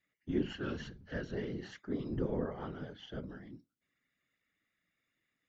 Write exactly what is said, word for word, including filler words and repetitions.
useless as a screen door on a submarine.